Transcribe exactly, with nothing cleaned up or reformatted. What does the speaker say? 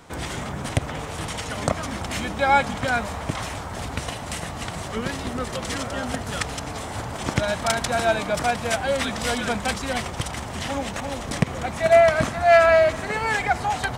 Get down, you guys. Vas-y, je me prends plus aucun but là. Ouais, pas à l'intérieur les gars, pas à l'intérieur. Allez, il donne, pas accélérer. C'est trop long, trop long. Accélère, accélère, accélérez les garçons, c'est